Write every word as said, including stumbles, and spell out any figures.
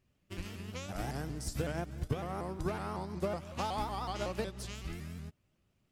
and step around the heart of it.